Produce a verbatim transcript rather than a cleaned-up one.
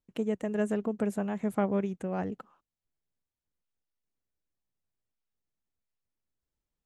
Que ya tendrás algún personaje favorito o algo.